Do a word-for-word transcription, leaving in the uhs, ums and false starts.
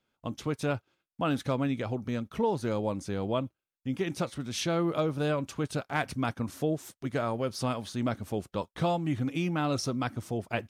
on Twitter. My name's Carl Main. You get hold of me on claw zero one zero one. You can get in touch with the show over there on Twitter at Mac and Forth. We got our website, obviously, mac and forth dot com. You can email us at mac and forth at